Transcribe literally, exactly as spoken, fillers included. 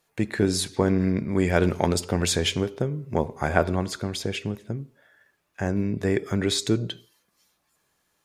Because when we had an honest conversation with them, well, I had an honest conversation with them, and they understood